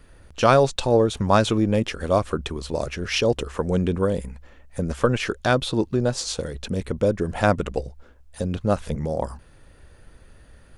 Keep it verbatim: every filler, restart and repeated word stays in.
Giles Toller's miserly nature had offered to his lodger shelter from wind and rain, and the furniture absolutely necessary to make a bedroom habitable, and nothing more.